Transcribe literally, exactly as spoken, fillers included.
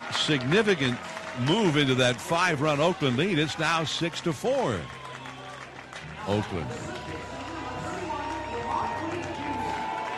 significant move into that five-run Oakland lead. It's now six to four. Oakland.